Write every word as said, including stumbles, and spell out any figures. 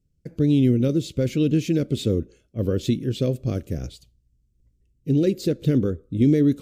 Bringing you another special edition episode of our Seat Yourself podcast. In late September, you may recall